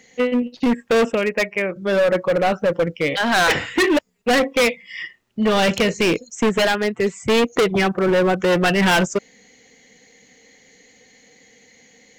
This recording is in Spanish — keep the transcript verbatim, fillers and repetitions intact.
chistoso ahorita que me lo recordaste porque Ajá. la verdad es que no, es que sí, sinceramente sí tenía problemas de manejar su